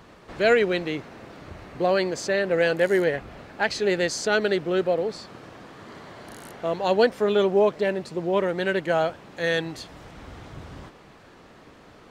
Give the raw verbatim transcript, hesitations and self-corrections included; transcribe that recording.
Very windy, blowing the sand around everywhere. Actually, there's so many blue bottles. Um, I went for a little walk down into the water a minute ago, and